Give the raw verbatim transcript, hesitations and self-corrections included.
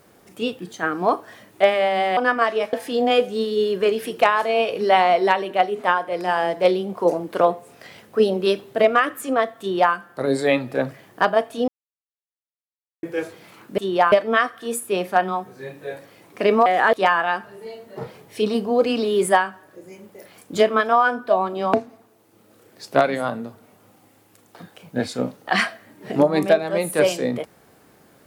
diciamo, eh, Donna Maria al fine di verificare la, la legalità del, dell'incontro. Quindi Premazzi Mattia. Presente. Abatini. Presente. Bernacchi Stefano. Presente. Cremo eh, Chiara. Presente. Filiguri Lisa. Presente. Germanò Antonio. Sta arrivando. Okay. Adesso momentaneamente assente.